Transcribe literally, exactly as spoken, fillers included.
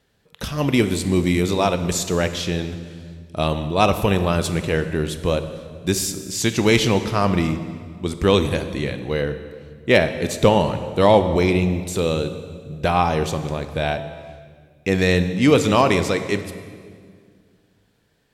comedy of this movie. There's a lot of misdirection, um, a lot of funny lines from the characters, but this situational comedy was brilliant at the end where, yeah, it's dawn. They're all waiting to die or something like that. And then you as an audience, like, it's